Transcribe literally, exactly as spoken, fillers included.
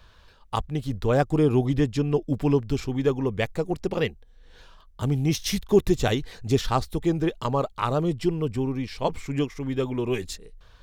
আপনি কি দয়া করে রোগীদের জন্য উপলব্ধ সুবিধাগুলো ব্যাখ্যা করতে পারেন? আমি নিশ্চিত করতে চাই যে স্বাস্থ্যকেন্দ্রে আমার আরামের জন্য জরুরি সব সুযোগ সুবিধাগুলো রয়েছে।